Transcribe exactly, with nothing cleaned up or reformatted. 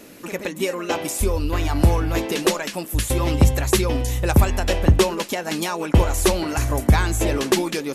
Porque perdieron la visión, no hay amor, no hay temor, hay confusión, distracción. Es la falta de perdón lo que ha dañado el corazón, la arrogancia, el orgullo de